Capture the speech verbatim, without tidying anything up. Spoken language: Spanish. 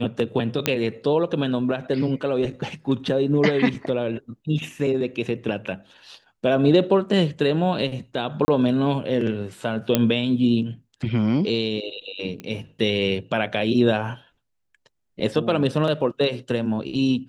No te cuento que de todo lo que me nombraste nunca lo había escuchado y no lo he visto, la verdad, ni sé de qué se trata. Para mí, deportes extremos está por lo menos el salto en Benji, Ujú. eh, este, paracaídas. Eso para Uh, mí son los deportes extremos. Y